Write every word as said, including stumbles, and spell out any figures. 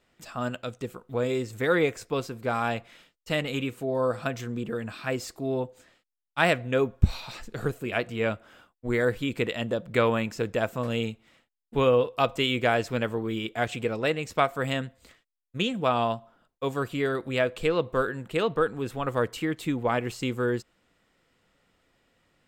ton of different ways. Very explosive guy, ten eighty-four, one hundred meter in high school. I have no earthly idea where he could end up going, so definitely we'll update you guys whenever we actually get a landing spot for him. Meanwhile, over here, we have Caleb Burton. Caleb Burton was one of our tier two wide receivers.